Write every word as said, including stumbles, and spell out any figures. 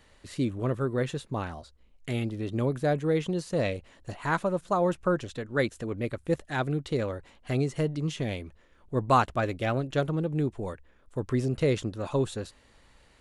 received one of her gracious smiles, and it is no exaggeration to say that half of the flowers purchased at rates that would make a Fifth Avenue tailor hang his head in shame were bought by the gallant gentleman of Newport for presentation to the hostess